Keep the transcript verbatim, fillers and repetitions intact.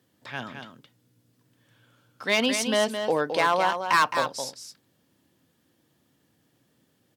pound. Granny, Granny Smith, Smith or Gala, Gala apples. apples.